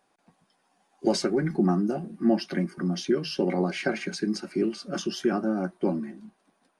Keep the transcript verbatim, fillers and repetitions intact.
La següent comanda mostra informació sobre la xarxa sense fils associada actualment.